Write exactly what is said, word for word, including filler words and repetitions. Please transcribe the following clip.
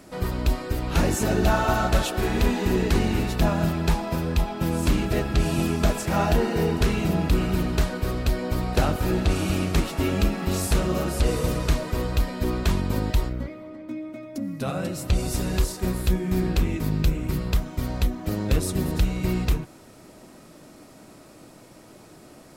Heiße Lava spür ich dann, sie wird niemals kalt in mir, dafür lieb ich dich so sehr. Da ist dieses Gefühl in mir, es ruft jeden.